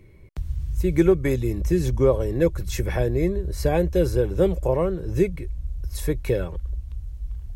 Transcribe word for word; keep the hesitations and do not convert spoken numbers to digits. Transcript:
Tiglubulin tizeggaɣin akked tcebḥanin sɛant azal d ameqqran deg tfekka.